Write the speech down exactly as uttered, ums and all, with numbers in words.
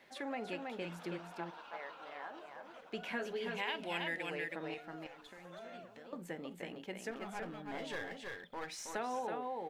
Instrument gig kids do it because we have wandered away from it from it builds anything. Kids don't know how to measure or sew